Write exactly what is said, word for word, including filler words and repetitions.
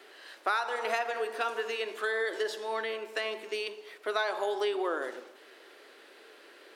Father in heaven, we come to thee in prayer this morning. Thank thee for thy holy word.